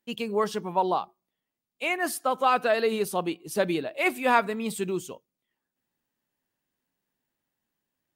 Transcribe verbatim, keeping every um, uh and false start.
seeking worship of Allah. In istata'ta ilayhi sabila, if you have the means to do so.